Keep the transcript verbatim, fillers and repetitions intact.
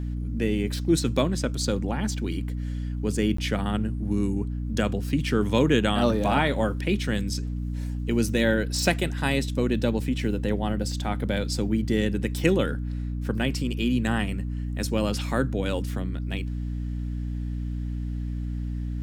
The exclusive bonus episode last week was a John Woo double feature voted on yeah. by our patrons. It was their second highest voted double feature that they wanted us to talk about. So we did The Killer from nineteen eighty-nine as well as Hard Boiled from nineteen